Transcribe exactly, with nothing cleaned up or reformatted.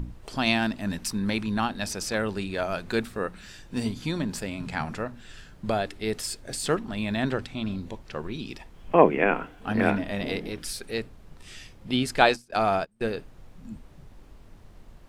plan, and it's maybe not necessarily uh, good for the humans they encounter, but it's certainly an entertaining book to read. Oh yeah, I yeah. mean, and it, it's it. These guys, uh, the